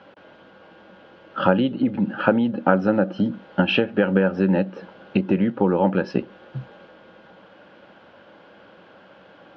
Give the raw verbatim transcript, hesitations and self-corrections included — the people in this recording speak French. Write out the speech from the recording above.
Khalid ibn Hamid al-Zanati, un chef berbère zénète, est élu pour le remplacer.